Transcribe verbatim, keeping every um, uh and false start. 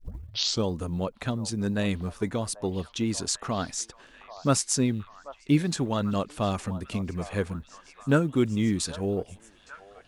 Seldom what comes in the name of the gospel of Jesus Christ must seem, even to one not far from the kingdom of heaven, no good news at all.